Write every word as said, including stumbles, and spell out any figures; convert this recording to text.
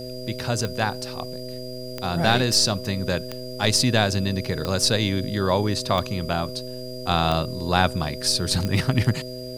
because of that topic. Uh, right. That is something that I see that as an indicator. Let's say you, you're always talking about uh, lav mics or something on your